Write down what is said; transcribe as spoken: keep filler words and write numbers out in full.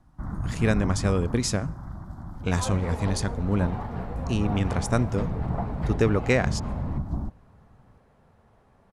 giran demasiado deprisa, las obligaciones se acumulan y mientras tanto tú te bloqueas.